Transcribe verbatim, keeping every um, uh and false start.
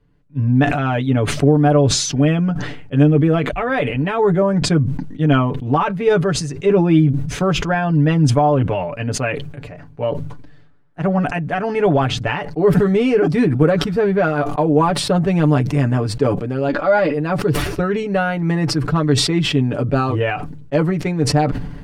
Uh, you know, four medal swim, and then they'll be like, all right, and now we're going to, you know, Latvia versus Italy first round men's volleyball, and it's like, okay, well, I don't want, I, I don't need to watch that. Or for me, it'll, dude, what I keep telling you about, I'll watch something, I'm like, damn, that was dope, and they're like, all right, and now for thirty-nine minutes of conversation about yeah. everything that's happened.